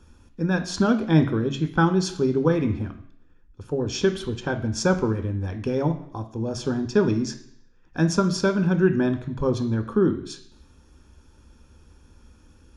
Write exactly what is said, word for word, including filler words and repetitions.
In that snug anchorage he found his fleet awaiting him, the four ships which had been separated in that gale off the Lesser Antilles, and some seven hundred men composing their crews.